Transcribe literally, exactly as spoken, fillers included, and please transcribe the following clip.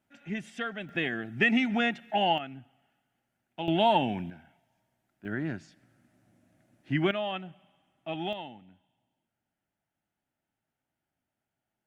his servant there. Then he went on alone. There he is. He went on alone.